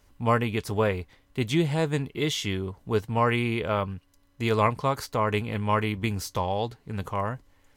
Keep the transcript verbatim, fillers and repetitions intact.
Marty gets away. Did you have an issue with Marty, um, the alarm clock starting and Marty being stalled in the car?